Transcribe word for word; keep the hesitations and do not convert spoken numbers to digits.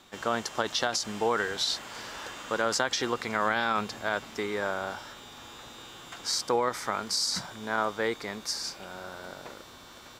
going to play chess in Borders, but I was actually looking around at the uh, storefronts now vacant. Uh,